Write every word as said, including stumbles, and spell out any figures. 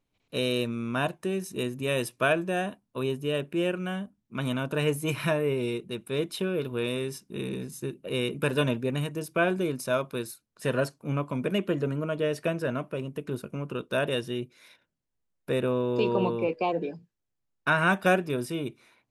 Eh, martes es día de espalda, hoy es día de pierna, mañana otra vez es día de, de pecho, el jueves es, eh, perdón, el viernes es de espalda y el sábado pues cerras uno con pierna y pues el domingo uno ya descansa, ¿no? Pues hay gente que usa como trotar y así, Sí, como que pero... cardio. Ajá, cardio, sí.